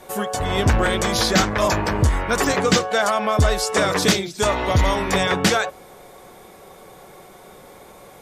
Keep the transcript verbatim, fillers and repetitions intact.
Freaky and brandy shot up. Now take a look at how my lifestyle changed up. I'm on now, got